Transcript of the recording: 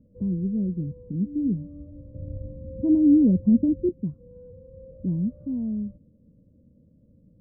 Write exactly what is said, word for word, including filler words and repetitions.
那一位有情之人，他能与我长相厮守，然后